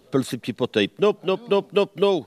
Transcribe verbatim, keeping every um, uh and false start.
Pulsipje potay. Nope, nope, nope, nope, no.